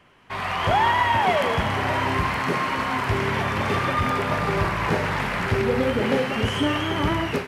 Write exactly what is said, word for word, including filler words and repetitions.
You make it make me smile.